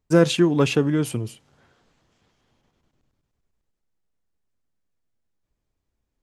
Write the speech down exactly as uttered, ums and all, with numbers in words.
her şeye ulaşabiliyorsunuz.